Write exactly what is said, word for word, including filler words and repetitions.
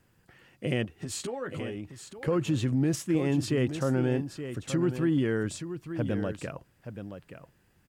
And historically, and historically coaches who've missed the N C double A tournament for two or three years have been let go. Have been let go.